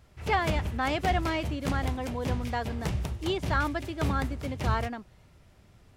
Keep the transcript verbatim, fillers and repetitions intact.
തെറ്റായ നയപരമായ തീരുമാനങ്ങൾ മൂലമുണ്ടാകുന്ന ഈ സാമ്പത്തിക മാന്ദ്യത്തിന് കാരണം